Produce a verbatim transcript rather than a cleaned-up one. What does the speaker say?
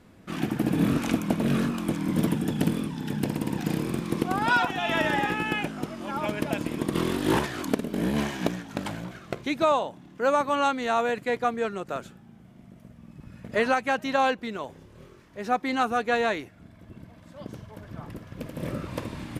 Kiko, prueba con la mía a ver qué cambios notas. Es la que ha tirado el pino. Esa pinaza que hay ahí.